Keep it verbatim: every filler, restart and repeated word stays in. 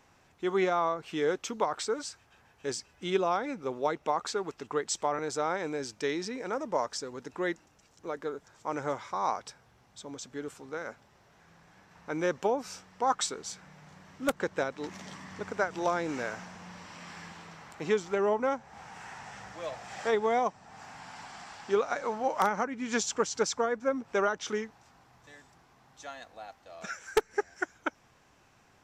Here we are here, two boxers. There's Eli, the white boxer with the great spot on his eye, and there's Daisy, another boxer with the great, like a, on her heart. It's almost a beautiful there. And they're both boxers. Look at that, look at that line there. And here's their owner. Will. Hey, Will. You, uh, how did you just describe them? They're actually... They're giant lap dogs.